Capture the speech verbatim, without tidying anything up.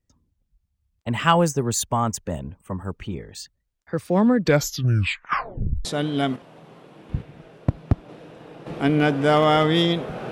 And how has the response been from her peers? Her former destination.